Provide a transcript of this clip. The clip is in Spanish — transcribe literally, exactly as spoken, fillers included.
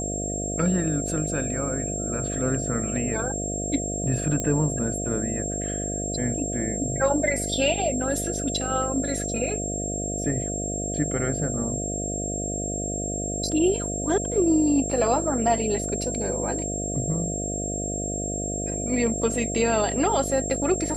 Oye, el sol salió y las flores sonríen. Ah, Disfrutemos nuestro día. Este, Hombres G, ¿no has escuchado Hombres G? sí, sí, pero esa no. ¿Qué, Juan? Te la voy a mandar y la escuchas luego, ¿vale? Ujú. Bien positiva. No, o sea, te juro que esa